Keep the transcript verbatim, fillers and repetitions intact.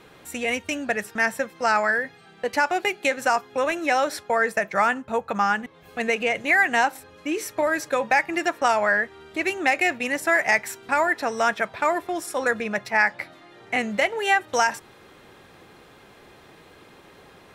see anything but its massive flower. The top of it gives off glowing yellow spores that draw in Pokemon. When they get near enough, these spores go back into the flower, giving Mega Venusaur X power to launch a powerful solar beam attack. And then we have Blast.